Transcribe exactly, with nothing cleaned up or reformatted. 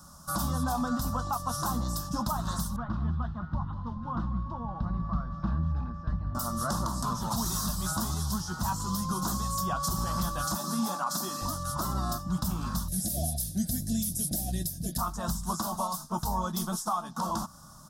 The anomaly without the shyness. Your violence record like I bought the one before. twenty-five cents in a second on record. Don't you quit it, let me spit it. Bruce, you past the legal limits. See, I took the hand that fed me and I bit it. We came, we saw, we quickly departed. The contest was over before it even started. Go.